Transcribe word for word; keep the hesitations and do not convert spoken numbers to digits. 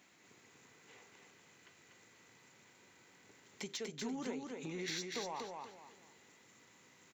Ты че, дура или что?